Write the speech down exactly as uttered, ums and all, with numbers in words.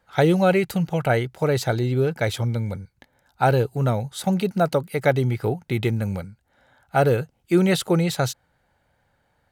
हायुंआरि थुनफावथाय फरायसालिबो गायसनदोंमोन आरो उनाव संगीत नाटक एकादेमीखौ दैदेनदोंमोन, आरो इउनेस्क'नि सासे